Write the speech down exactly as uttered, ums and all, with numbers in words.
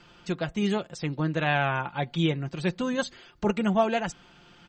Castillo se encuentra aquí en nuestros estudios porque nos va a hablar